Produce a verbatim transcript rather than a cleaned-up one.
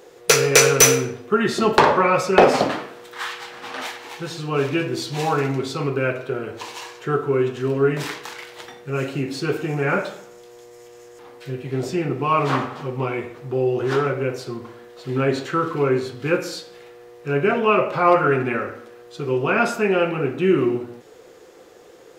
And pretty simple process. This is what I did this morning with some of that uh, turquoise jewelry. And I keep sifting that. And if you can see in the bottom of my bowl here, I've got some, some nice turquoise bits. And I've got a lot of powder in there. So the last thing I'm going to do